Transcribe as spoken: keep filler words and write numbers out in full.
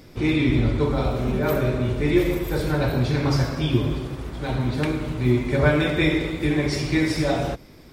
Que nos toca mirar del Ministerio, esta es una de las comisiones más activas, es una comisión de, que realmente tiene una exigencia